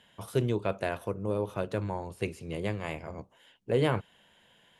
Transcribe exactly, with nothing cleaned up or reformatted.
ขึ้นอยู่กับแต่ละคนด้วยว่าเขาจะมองสิ่งสิ่งนี้ยังไงครับผมและอย่าง